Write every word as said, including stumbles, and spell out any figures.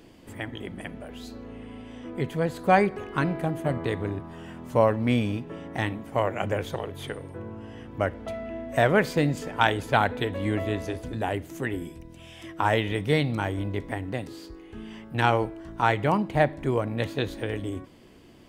family members. It was quite uncomfortable for me and for others also. But ever since I started using this Life Free, I regained my independence. Now I don't have to unnecessarily